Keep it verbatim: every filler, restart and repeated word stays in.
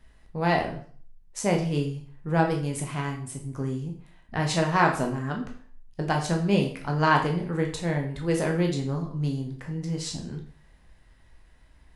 "Well," said he, rubbing his hands in glee, "I shall have the lamp, and I shall make Aladdin return to his original mean condition."